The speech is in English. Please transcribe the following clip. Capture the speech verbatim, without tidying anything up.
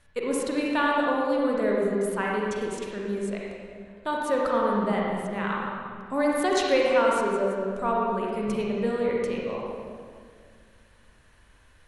It was to be found only where there was a decided taste for music, not so common then as now, or in such great houses as would probably contain a billiard table.